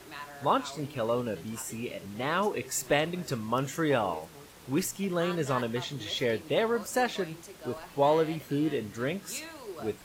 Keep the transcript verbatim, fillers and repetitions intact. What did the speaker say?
Launched in Kelowna, B C, and now expanding to Montreal, Whiskey Lane is on a mission to share their obsession with quality food and drinks with